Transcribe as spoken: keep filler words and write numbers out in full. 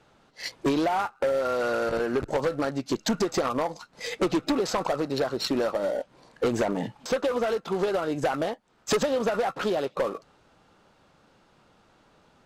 Et là, euh, le prophète m'a dit que tout était en ordre et que tous les centres avaient déjà reçu leur euh, examen. Ce que vous allez trouver dans l'examen, c'est ce que vous avez appris à l'école.